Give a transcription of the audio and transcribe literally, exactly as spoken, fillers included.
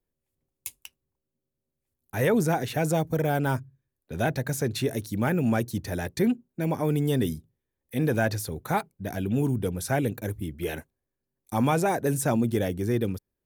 A yau za a sha zafin rana da za ta kasance a kimanin maki talatin na ma'aunin yanayi, inda za ta sauka da almuru da misalin ƙarfe biyar. Amma za a ɗan samu giragizai da